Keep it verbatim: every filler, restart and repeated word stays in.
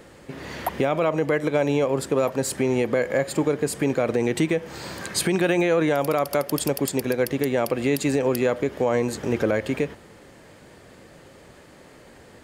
यहाँ पर आपने बेल्ट लगानी है और उसके बाद आपने स्पिन ये एक्स टू करके स्पिन कर देंगे, ठीक है। स्पिन करेंगे और यहाँ पर आपका कुछ ना कुछ निकलेगा, ठीक है। यहाँ पर ये चीज़ें और ये आपके कॉइन्स निकल आए, ठीक है।